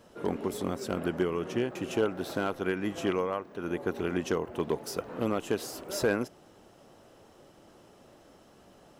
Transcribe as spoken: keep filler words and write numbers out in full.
Concursul Național de Biologie și cel destinat religiilor altele decât religia ortodoxă. În acest sens,